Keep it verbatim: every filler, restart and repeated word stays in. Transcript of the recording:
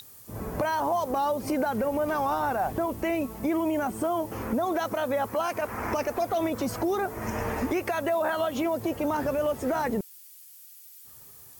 Para roubar o cidadão Manauara. Não tem iluminação, não dá para ver a placa, placa totalmente escura. E cadê o reloginho aqui que marca a velocidade?